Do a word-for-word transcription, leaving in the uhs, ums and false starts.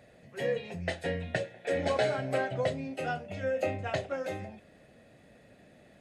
Play the beat. Walk on my coming from church with that person.